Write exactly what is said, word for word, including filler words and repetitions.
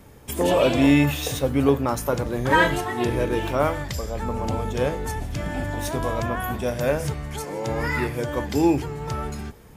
तो अभी सभी लोग नाश्ता कर रहे हैं। ये है रेखा, बगल में मनोज है, उसके बगल में पूजा है और ये है कब्बू।